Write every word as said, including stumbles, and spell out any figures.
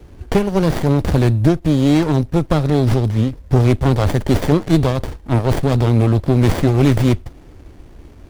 Quelle relation entre les deux pays on peut parler aujourd'hui? Pour répondre à cette question et d'autres, on reçoit dans nos locaux M. Olivier